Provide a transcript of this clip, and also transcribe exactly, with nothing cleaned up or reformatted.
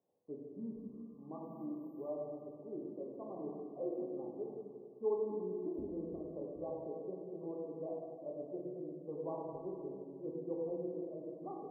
So this must be what is the case. So if someone is asymptomatic, surely we should be doing some psychiatric just in order to get uh, the patient in the right position if your patient is asymptomatic.